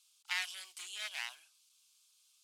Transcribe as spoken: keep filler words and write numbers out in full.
arrenderar